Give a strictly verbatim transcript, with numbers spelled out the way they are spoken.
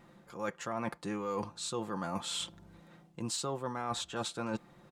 Electronic duo Silvermouse. In Silvermouse, Justin is